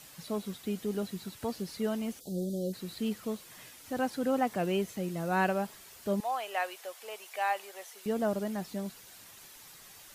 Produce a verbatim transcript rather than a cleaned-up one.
sus títulos y sus posesiones a uno de sus hijos, se rasuró la cabeza y la barba, tomó el hábito clerical y recibió la ordenación